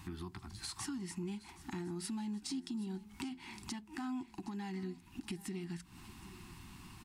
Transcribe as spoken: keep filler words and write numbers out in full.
るぞって感じですか？そうですね。あのお住まいの地域によって若干行われる月齢が